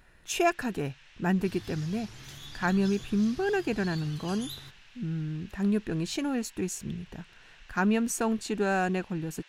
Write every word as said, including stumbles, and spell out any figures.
취약하게 만들기 때문에 감염이 빈번하게 일어나는 건 음, 당뇨병의 신호일 수도 있습니다. 감염성 질환에 걸려서